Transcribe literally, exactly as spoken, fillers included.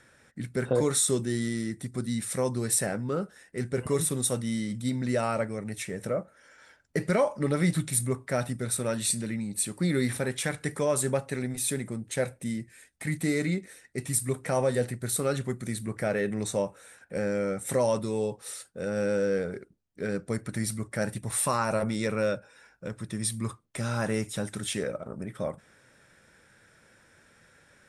il Eh, percorso di tipo di Frodo e Sam e il mm. percorso, non so, di Gimli, Aragorn, eccetera. E però non avevi tutti sbloccati i personaggi sin dall'inizio, quindi dovevi fare certe cose, battere le missioni con certi criteri e ti sbloccava gli altri personaggi, poi potevi sbloccare, non lo so, eh, Frodo, eh, eh, poi potevi sbloccare tipo Faramir, eh, potevi sbloccare, che altro c'era, non mi ricordo.